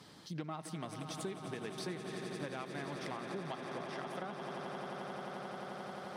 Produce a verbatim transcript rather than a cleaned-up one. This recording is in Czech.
Ti domácí mazlíčci byli psi z nedávného článku Michaela Schaffera